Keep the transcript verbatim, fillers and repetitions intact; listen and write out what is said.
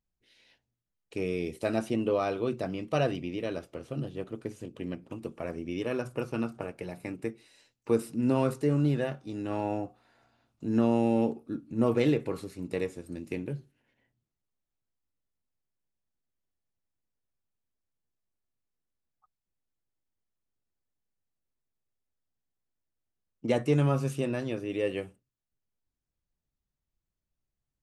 que están haciendo algo y también para dividir a las personas. Yo creo que ese es el primer punto, para dividir a las personas, para que la gente pues no esté unida y no, no, no vele por sus intereses, ¿me entiendes? Ya tiene más de cien años, diría yo.